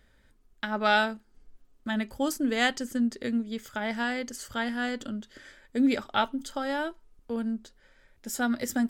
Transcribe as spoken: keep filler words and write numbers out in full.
Aber meine großen Werte sind irgendwie Freiheit, ist Freiheit und irgendwie auch Abenteuer. Und das war, ist mein